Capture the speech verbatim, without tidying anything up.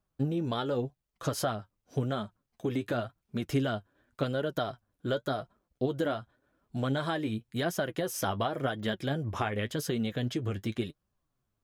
तांणी मालव, खसा, हुना, कुलिका, मिथिला, कनरता, लता, ओद्रा, मनहाली ह्या सारक्या साबार राज्यांतल्यान भाड्याच्या सैनिकांची भरती केली.